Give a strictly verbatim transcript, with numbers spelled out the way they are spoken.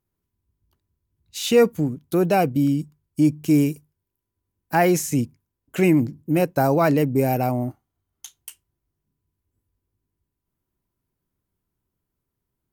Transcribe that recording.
Ṣéèpù tó dàbí ike áìsì cream mẹ́ta wà lẹ́gbẹ̀ẹ́ ara wọn.